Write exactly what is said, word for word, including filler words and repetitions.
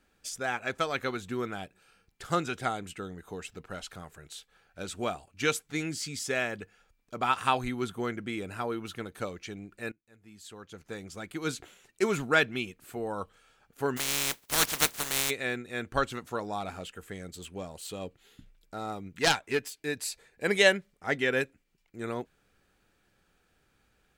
It's that. I felt like I was doing that tons of times during the course of the press conference as well. Just things he said about how he was going to be and how he was going to coach and, and, and these sorts of things. Like it was it was red meat for for me, parts of it for me, and, and parts of it for a lot of Husker fans as well. So, um, yeah, it's it's and again, I get it, you know.